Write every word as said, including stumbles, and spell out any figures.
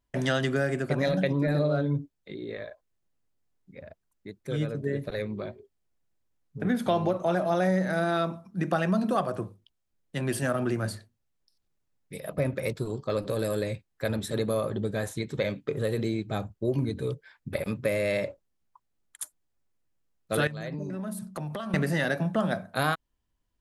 kenyal juga gitu kan, enak gitu kan, Kenyal-kenyal. Bang. Iya, ya gitu Gitu kalau deh. dari Palembang. Tapi kalau buat Mm-mm. oleh-oleh eh, di Palembang itu apa tuh yang biasanya orang beli, Mas? Ya, pempek itu kalau untuk oleh-oleh karena bisa dibawa di bagasi itu pempek saja di vakum gitu. Pempek. Kalau Selain yang lain, itu, Mas, kemplang ya biasanya ada kemplang nggak? ah